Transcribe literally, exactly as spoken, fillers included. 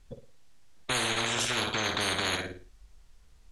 对对对对对对。